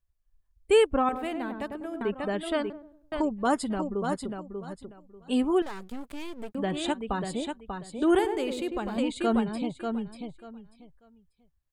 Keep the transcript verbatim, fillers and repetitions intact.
તે બ્રોડવે નાટકનું દિગ્દર્શન ખૂબ જ નબળું હતું. એવું લાગ્યું કે દિગ્દર્શક પાસે દૂરંદેશીપણાની કમી છે.